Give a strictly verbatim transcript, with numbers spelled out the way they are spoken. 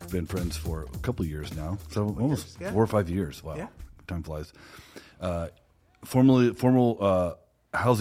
been friends for a couple of years now, so almost years, yeah. four or five years. Wow, yeah. Time flies. Uh, formerly, formal uh, housing.